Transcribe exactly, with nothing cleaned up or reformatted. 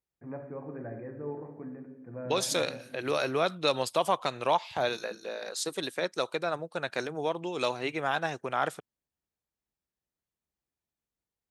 نفسي واخد الاجازه ونروح كلنا، تبقى بص، رحله حلوه. الو- الواد مصطفى كان راح ال- ال- الصيف اللي فات. لو كده انا ممكن اكلمه برضو، لو هيجي معانا هيكون عارف